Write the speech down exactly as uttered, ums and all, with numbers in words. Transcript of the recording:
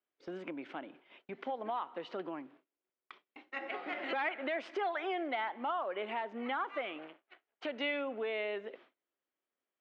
So this is going to be funny. You pull them off, they're still going, right? They're still in that mode. It has nothing to do with